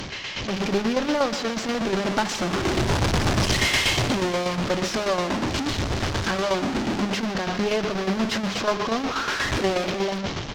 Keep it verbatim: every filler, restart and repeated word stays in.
Escribirlo suele ser el primer paso. Eh, por eso hago mucho hincapié, como mucho foco eh, en la